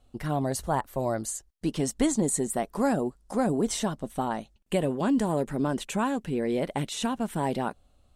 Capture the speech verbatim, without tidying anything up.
commerce platforms. Because businesses that grow, grow with Shopify. Get a one dollar per month trial period at shopify dot com.